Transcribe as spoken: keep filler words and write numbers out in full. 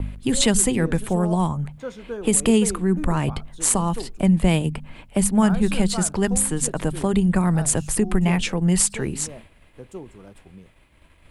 You shall see her before long." His gaze grew bright, soft, and vague, as one who catches glimpses of the floating garments of supernatural mysteries.